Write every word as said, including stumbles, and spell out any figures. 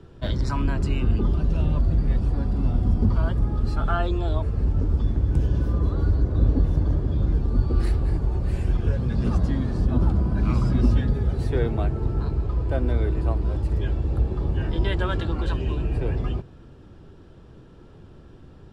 Ils emmenent à dire. Sa ai nga oh. Den är styrs så ser man. Den är liksom där. Ini dah dapat aku kusap pun.